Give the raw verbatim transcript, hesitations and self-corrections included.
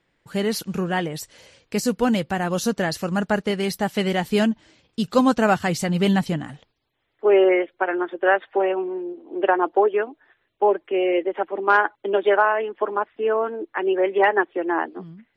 mujeres rurales. ¿Qué supone para vosotras formar parte de esta federación y cómo trabajáis a nivel nacional? Pues para nosotras fue un gran apoyo, porque de esa forma nos llega información a nivel ya nacional, ¿no? Uh-huh.